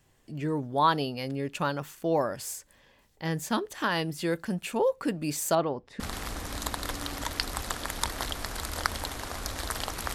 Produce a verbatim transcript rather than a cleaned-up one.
you're wanting and you're trying to force. And sometimes your control could be subtle too.